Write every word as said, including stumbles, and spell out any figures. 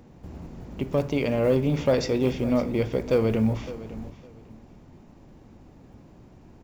Departing and arriving flight schedules will not be affected by the move